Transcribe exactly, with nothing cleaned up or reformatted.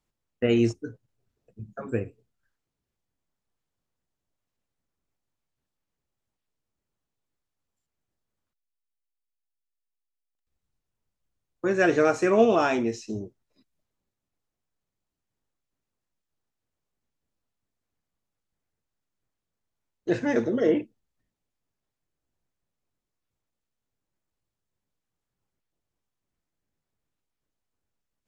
É isso também. Pois é, eles já nasceram online, assim. Eu também.